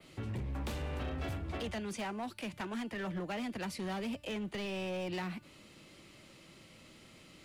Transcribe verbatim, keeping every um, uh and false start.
Y te anunciamos que estamos entre los lugares, entre las ciudades, entre las